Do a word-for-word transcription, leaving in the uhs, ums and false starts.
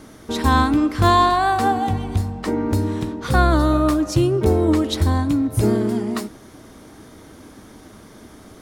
敞开，好景不常在。